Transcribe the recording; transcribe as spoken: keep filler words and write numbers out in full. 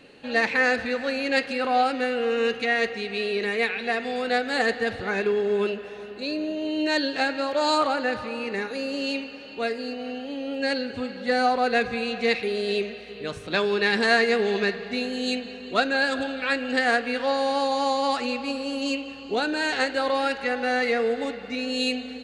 لحافظين كراما كاتبين يعلمون ما تفعلون إن الأبرار لفي نعيم وإن الفجار لفي جحيم يصلونها يوم الدين وما هم عنها بغائبين وما أدراك ما يوم الدين